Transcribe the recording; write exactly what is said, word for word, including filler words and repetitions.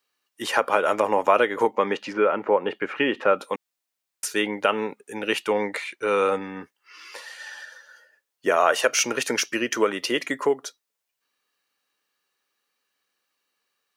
ich habe halt einfach noch weitergeguckt, weil mich diese Antwort nicht befriedigt hat und deswegen dann in Richtung, ähm, ja, ich habe schon Richtung Spiritualität geguckt.